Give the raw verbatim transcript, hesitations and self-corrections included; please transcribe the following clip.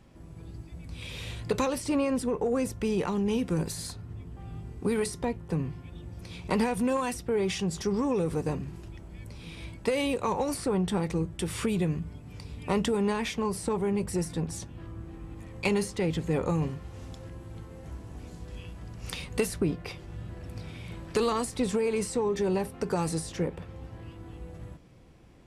The Palestinians will always be our neighbors. We respect them and have no aspirations to rule over them. They are also entitled to freedom and to a national sovereign existence in a state of their own. This week, the last Israeli soldier left the Gaza Strip.